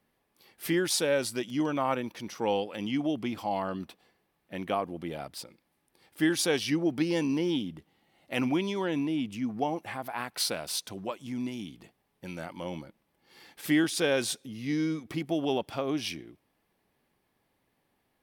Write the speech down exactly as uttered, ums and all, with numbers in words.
Fear says that you are not in control and you will be harmed and God will be absent. Fear says you will be in need, and when you are in need, you won't have access to what you need in that moment. Fear says you people will oppose you.